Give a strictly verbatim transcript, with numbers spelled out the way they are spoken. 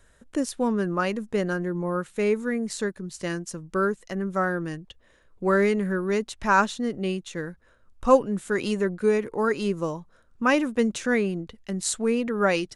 This woman might have been under more favoring circumstance of birth and environment, wherein her rich, passionate nature, potent for either good or evil, might have been trained and swayed aright